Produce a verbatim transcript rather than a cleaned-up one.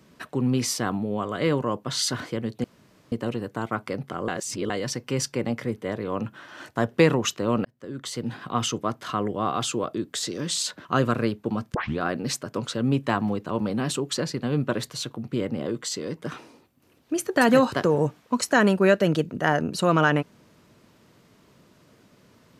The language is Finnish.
kuin missään muualla Euroopassa ja nyt niitä yritetään rakentaa sillä ja se keskeinen kriteeri on tai peruste on, että yksin asuvat haluaa asua yksiöissä aivan riippumatta sijainnista, että onko siellä mitään muita ominaisuuksia siinä ympäristössä kuin pieniä yksiöitä. Mistä tämä johtuu? Että, onko tämä niin kuin jotenkin tämä suomalainen